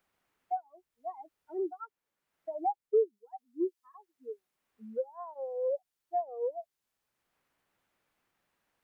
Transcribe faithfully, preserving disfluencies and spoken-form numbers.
So let's unbox. So let's see what we have here. Whoa! So